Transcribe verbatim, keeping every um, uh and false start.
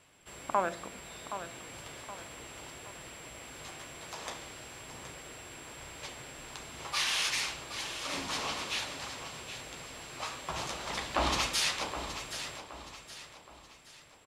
Alles goed, alles goed.